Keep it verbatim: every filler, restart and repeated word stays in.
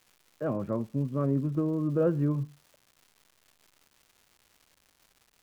É, eu jogo com os amigos do, do Brasil.